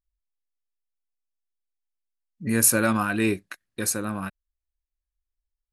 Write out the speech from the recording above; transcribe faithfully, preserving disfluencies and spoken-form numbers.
يا سلام عليك، يا سلام عليك.